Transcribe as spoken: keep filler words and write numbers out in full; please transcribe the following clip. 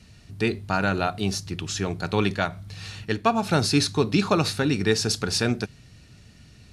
para la institución católica. El Papa Francisco dijo a los feligreses presentes